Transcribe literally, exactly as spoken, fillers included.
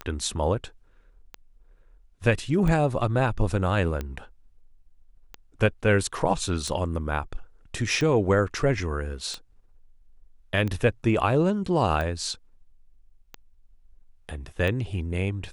Captain Smollett, that you have a map of an island, that there's crosses on the map to show where treasure is, and that the island lies—" And then he named